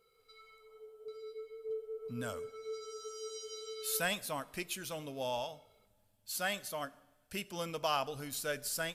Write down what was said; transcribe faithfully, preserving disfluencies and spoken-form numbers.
No. Saints aren't pictures on the wall. Saints aren't people in the Bible who said saint